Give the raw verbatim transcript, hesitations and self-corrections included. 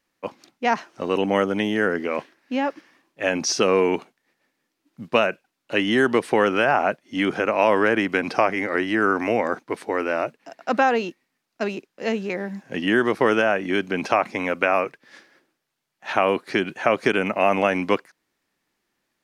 Yeah. A little more than a year ago. Yep. And so, but a year before that, you had already been talking, or a year or more before that. About a, a, a year. A year before that, you had been talking about how could how could an online book